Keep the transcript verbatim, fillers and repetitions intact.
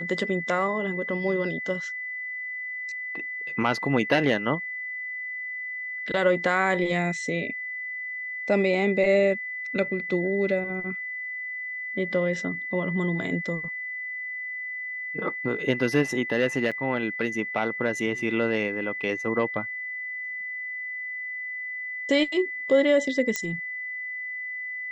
el techo pintado, las encuentro muy bonitas. Más como Italia, ¿no? Claro, Italia, sí. También ver la cultura y todo eso, como los monumentos. No, entonces Italia sería como el principal, por así decirlo, de, de lo que es Europa. Sí, podría decirse que sí.